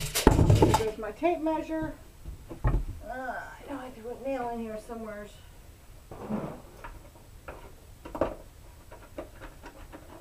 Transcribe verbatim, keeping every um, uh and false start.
There's my tape measure. Uh, I know I threw a nail in here somewhere.